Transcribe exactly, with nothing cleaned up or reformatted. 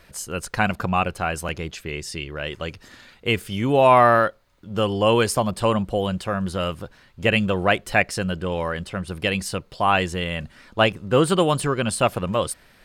It's, that's kind of commoditized like H V A C, right? Like if you are the lowest on the totem pole in terms of getting the right techs in the door, in terms of getting supplies in, like those are the ones who are going to suffer the most.